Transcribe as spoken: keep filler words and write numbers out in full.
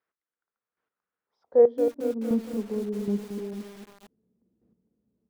скажи прогноз погоды в москве